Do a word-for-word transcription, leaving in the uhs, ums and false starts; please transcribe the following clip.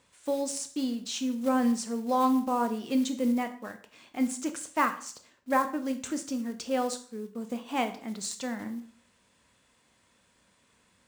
Full speed she runs her long body into the network and sticks fast, rapidly twisting her tail screw both ahead and astern.